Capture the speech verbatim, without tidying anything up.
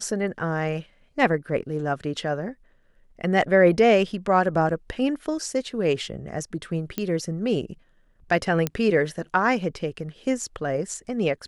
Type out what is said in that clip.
Wilson and I never greatly loved each other, and that very day he brought about a painful situation as between Peters and me by telling Peters that I had taken his place in the expedition.